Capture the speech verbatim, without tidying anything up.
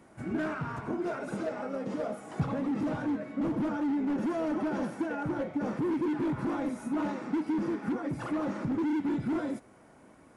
Nah, I'm not a style like us. Anybody, nobody in the world got a style like us. We keep it Christ-like, we keep it Christ-like, we keep it Christ.